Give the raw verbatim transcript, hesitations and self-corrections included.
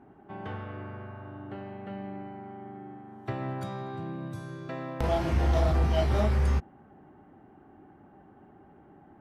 Orang putaran